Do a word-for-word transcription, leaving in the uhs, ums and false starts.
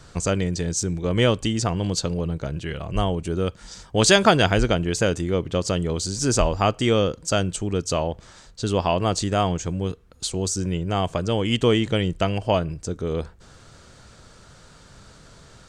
两三年前的字母哥，没有第一场那么沉稳的感觉啦。那我觉得我现在看起来还是感觉塞尔提克比较占优势，至少他第二战出的招是说好，那其他人我全部锁死你，那反正我一对一跟你单换这个